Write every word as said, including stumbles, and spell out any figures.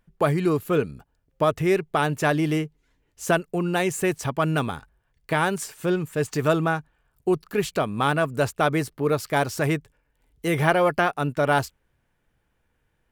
पहिलो फिल्म पथेर पान्चालीले सन् उन्नाइस सय छपन्नमा कान्स फिल्म फेस्टिभलमा उत्कृष्ट मानव दस्तावेज पुरस्कारसहित एघारवटा अन्तर्राष्ट्रिय